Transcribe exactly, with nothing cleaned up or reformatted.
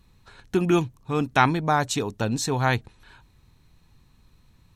tương đương hơn tám mươi ba triệu tấn xê o hai.